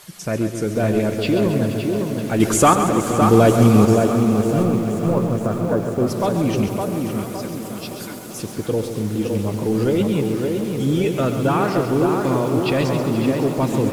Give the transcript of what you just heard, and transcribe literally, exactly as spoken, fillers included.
Царица Дарья Арчиловна Александр был одним из, ну, можно так сказать, сподвижников в Петровском ближнем окружении и а, даже был а, участником Великого посольства.